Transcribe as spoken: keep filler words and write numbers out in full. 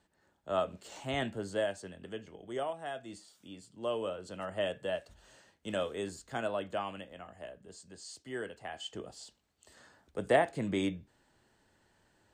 um, can possess an individual. We all have these these loas in our head that, you know, is kind of like dominant in our head, this this spirit attached to us. But that can be